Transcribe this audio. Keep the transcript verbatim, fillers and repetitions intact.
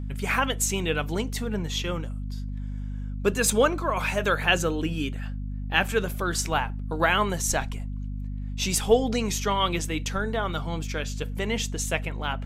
If you haven't seen it, I've linked to it in the show notes. But this one girl, Heather, has a lead after the first lap, around the second. She's holding strong as they turn down the home stretch to finish the second lap